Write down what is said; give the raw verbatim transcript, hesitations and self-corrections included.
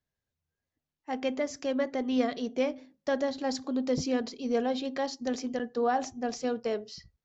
Aquest esquema tenia i té totes les connotacions ideològiques dels intel·lectuals del seu temps.